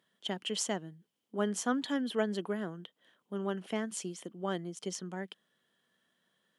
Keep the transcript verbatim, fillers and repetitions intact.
Chapter seven. One sometimes runs aground when one fancies that one is disembarking.